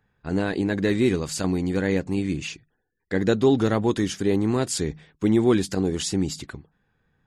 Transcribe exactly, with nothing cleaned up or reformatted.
Она иногда верила в самые невероятные вещи. Когда долго работаешь в реанимации, поневоле становишься мистиком.